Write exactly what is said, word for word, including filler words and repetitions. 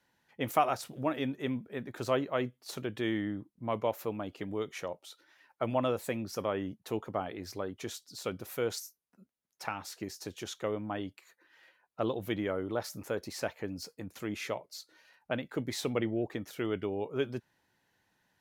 In fact, that's one in, in, in because I, I sort of do mobile filmmaking workshops, and one of the things that I talk about is like just so the first task is to just go and make a little video, less than thirty seconds, in three shots, and it could be somebody walking through a door. The, the